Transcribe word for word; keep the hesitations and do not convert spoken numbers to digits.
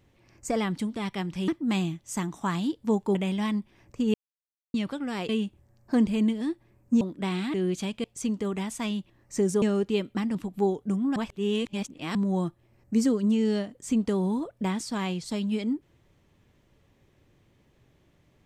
sẽ làm chúng ta cảm thấy mát mẻ, sảng khoái vô cùng. Ở Đài Loan thì nhiều các loại cây, hơn thế nữa, nhiều đá từ trái cây sinh tố đá xay sử dụng nhiều tiệm bán đồ phục vụ đúng loại mùa, ví dụ như sinh tố, đá xoài, xoay nhuyễn.